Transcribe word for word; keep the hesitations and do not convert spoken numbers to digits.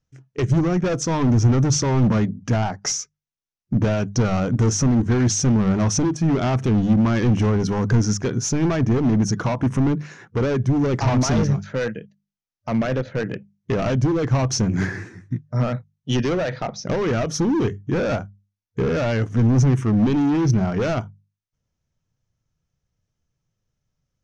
if you like that song, there's another song by Dax that uh, does something very similar, and I'll send it to you after. You might enjoy it as well because it's got the same idea. Maybe it's a copy from it, but I do like Hobson. I might have heard it. I might have heard it. Yeah, I do like Hobson. uh-huh. You do like Hobson? Oh yeah, absolutely. Yeah, yeah. I've been listening for many years now. Yeah.